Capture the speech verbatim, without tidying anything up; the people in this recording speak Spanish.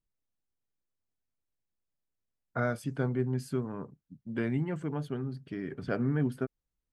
Ah, sí, también eso. De niño fue más o menos que, o sea, a mí me gustaba